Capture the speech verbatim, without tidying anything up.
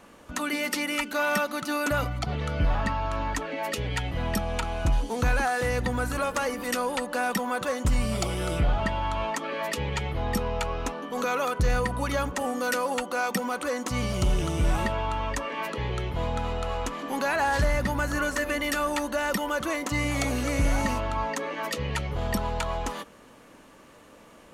Kulie chiriko kuchulo ungalale kuma zero five inouka kuma twenty ungalote ukulya mpunga nouka kuma twenty ungalale kuma zero seven inouka kuma twenty